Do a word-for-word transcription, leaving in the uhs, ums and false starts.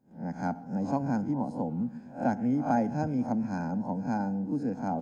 นะครับในช่องทางที่เหมาะสมจากนี้ไปถ้ามีคำถามของทางผู้สื่อข่าว